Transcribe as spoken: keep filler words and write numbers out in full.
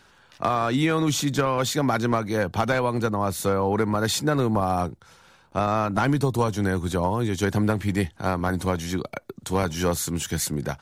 아, 이현우 씨 저 시간 마지막에 바다의 왕자 나왔어요. 오랜만에 신나는 음악. 아, 남이 더 도와주네요. 그죠? 이제 저희 담당 피디, 아, 많이 도와주시, 도와주셨으면 좋겠습니다.